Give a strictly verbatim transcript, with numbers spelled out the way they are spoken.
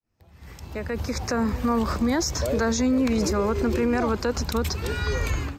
Я каких-то новых мест даже и не видела. Вот, например, вот этот вот